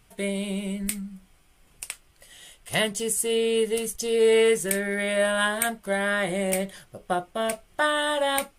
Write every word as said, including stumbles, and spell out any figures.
been. Can't you see these tears are real? I'm crying. Ba ba ba ba da